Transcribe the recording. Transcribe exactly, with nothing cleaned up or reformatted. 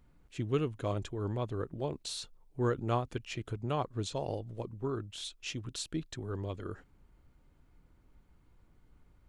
She would have gone to her mother at once, were it not that she could not resolve what words she would speak to her mother.